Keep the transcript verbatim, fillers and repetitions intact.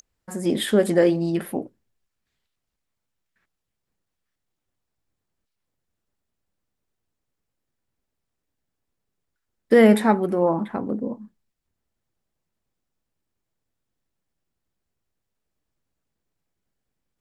自己设计的衣服。对，差不多，差不多。